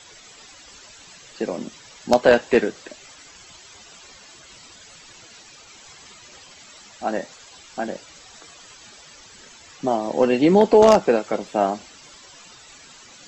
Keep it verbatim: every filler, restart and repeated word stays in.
ジローに。またやってるって。あれ、あれ。まあ、俺リモートワークだからさ、